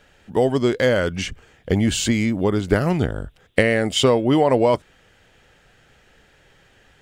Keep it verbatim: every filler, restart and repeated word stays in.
over the edge and you see what is down there. And so we want to welcome